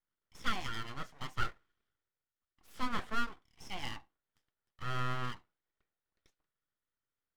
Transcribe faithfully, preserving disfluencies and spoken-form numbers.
şey yani nasıl desem, sınıfın şeye, ee,